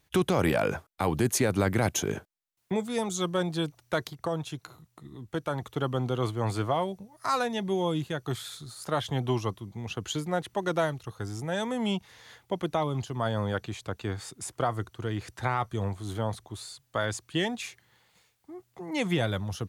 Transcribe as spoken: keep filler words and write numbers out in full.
Tutorial. Audycja dla graczy. Mówiłem, że będzie taki kącik pytań, które będę rozwiązywał, ale nie było ich jakoś strasznie dużo, tu muszę przyznać. Pogadałem trochę ze znajomymi, popytałem, czy mają jakieś takie sprawy, które ich trapią w związku z P S pięć. Niewiele, muszę